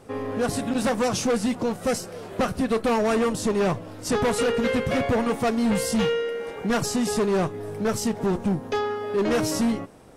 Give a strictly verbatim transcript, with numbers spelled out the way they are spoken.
Merci de nous avoir choisi qu'on fasse partie de ton royaume, Seigneur. C'est pour cela que nous te prions pour nos familles aussi. Merci, Seigneur. Merci pour tout. Et merci